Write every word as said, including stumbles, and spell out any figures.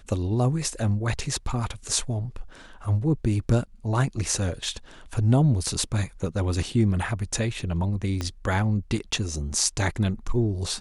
the lowest and wettest part of the swamp, and would be but lightly searched, for none would suspect that there was a human habitation among these brown ditches and stagnant pools.